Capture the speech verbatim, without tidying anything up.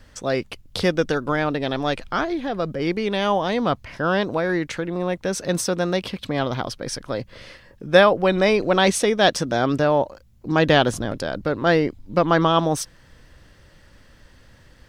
like kid that they're grounding, and I'm like, I have a baby now. I am a parent. Why are you treating me like this? And so then they kicked me out of the house, basically. They'll when they when I say that to them, they'll my dad is now dead, but my but my mom will